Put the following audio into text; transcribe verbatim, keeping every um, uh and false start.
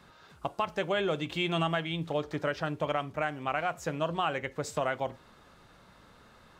A parte quello di chi non ha mai vinto oltre i trecento Gran Premi, ma ragazzi è normale che questo record